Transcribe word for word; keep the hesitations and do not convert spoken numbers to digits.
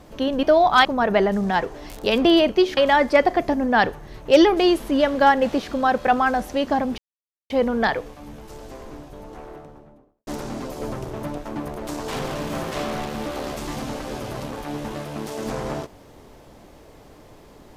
దీంతో కుమార్ వెళ్లనున్నారు. ఎన్డీఏ నితీష్ అయినా జతకట్టనున్నారు. ఎల్లుండి సీఎంగా నితీష్ కుమార్ ప్రమాణ స్వీకారం చేయనున్నారు.